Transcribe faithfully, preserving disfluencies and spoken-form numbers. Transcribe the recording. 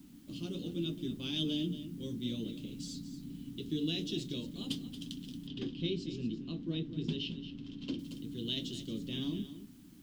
how to open up your violin or viola case. If your latches go up, your case is in the upright position. If your latches go down,